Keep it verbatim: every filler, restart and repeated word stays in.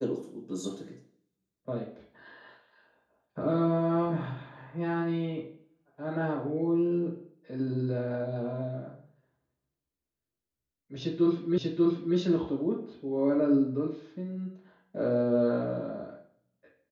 في الأخطبوط، بالضبط كده. طيب. آه يعني انا هقول ال مش الدولف مش الدولف مش الاخطبوط ولا الدولفين. آه